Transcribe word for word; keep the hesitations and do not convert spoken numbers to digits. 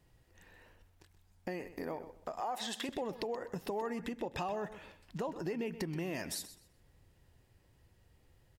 And, you know, officers, people in authority, people of power, they make demands.